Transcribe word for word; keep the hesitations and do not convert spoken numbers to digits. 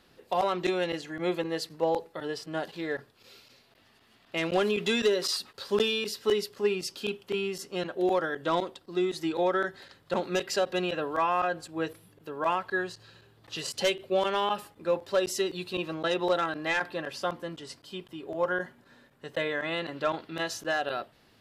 all I'm doing is removing this bolt or this nut here. And when you do this, please, please, please keep these in order. Don't lose the order. Don't mix up any of the rods with the rockers. Just take one off, go place it. You can even label it on a napkin or something. Just keep the order that they are in and don't mess that up.